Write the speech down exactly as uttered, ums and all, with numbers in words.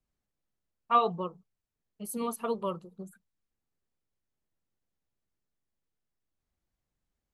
صحابك برضه، تحس ان هو صحابك برضه.